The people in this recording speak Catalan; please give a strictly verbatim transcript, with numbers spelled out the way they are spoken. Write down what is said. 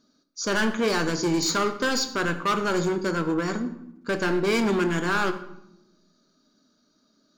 Seran creades i dissoltes per acord de la Junta de Govern, que també nomenarà el